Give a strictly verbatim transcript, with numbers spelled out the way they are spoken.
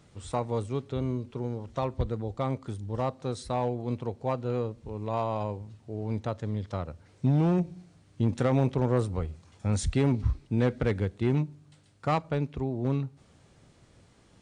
S-a văzut într-o talpă de bocanc zburată sau într-o coadă la o unitate militară. Nu intrăm într-un război. În schimb, ne pregătim ca pentru un